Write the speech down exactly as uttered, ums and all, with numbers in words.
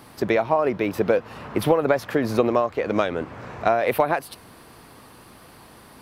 to be a Harley beater, but it's one of the best cruisers on the market at the moment. Uh, if I had to